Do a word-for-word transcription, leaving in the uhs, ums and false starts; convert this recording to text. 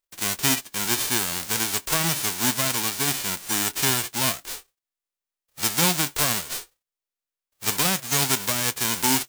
contained in this serum that is a promise of revitalization for your cherished locks. The Velvet Promise. The Black Velvet Biotin Boost